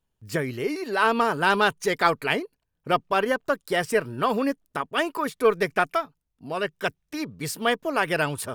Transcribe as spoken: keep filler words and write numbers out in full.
जहिल्यै लामा लामा checkout line र पर्याप्त क्यासियर नहुने तपाईँको स्टोर देख्दा त मलाई कत्ति विस्मय पो लागेर आउँछ।